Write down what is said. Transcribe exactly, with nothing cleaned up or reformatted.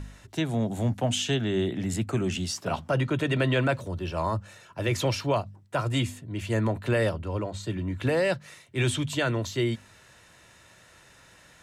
Vont, vont pencher les, les écologistes. Alors, pas du côté d'Emmanuel Macron, déjà. Hein. Avec son choix tardif, mais finalement clair, de relancer le nucléaire, et le soutien annoncé